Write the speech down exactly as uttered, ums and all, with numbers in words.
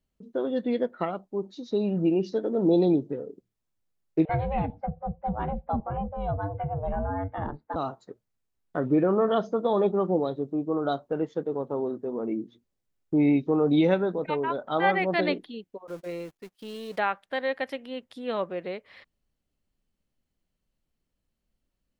বুঝতে হবে যে তুই এটা খারাপ করছিস, সেই জিনিসটা তোকে মেনে নিতে হবে। এটা যদি অ্যাকসেপ্ট করতে পারিস তখনই তুই ওখান থেকে বেরোনোর একটা রাস্তা আছে। আর বেরোনোর রাস্তা তো অনেক রকম আছে, তুই কোনো ডাক্তারের সাথে কথা বলতে পারিস, তুই কোনো রিহ্যাবে কথা বলতে, আমার ডাক্তার মতে। এখানে কি করবে? তুই কি ডাক্তারের কাছে গিয়ে কি হবে রে?